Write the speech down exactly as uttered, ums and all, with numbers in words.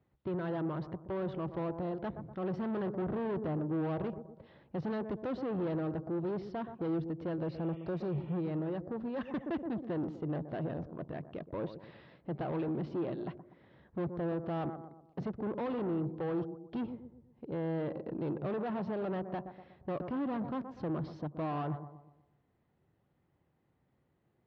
Lähdettiin ajamaan sitten pois Lofoteilta. Oli semmoinen kuin Ruutenvuori. Ja se näytti tosi hienolta kuvissa. Ja just, että sieltä olisi saanut tosi hienoja kuvia. Nyt sinne ottaa hienot kuvat äkkiä pois, että olimme siellä. Mutta tota, sitten kun oli niin poikki, ee, niin oli vähän sellainen, että no käydään katsomassa vaan.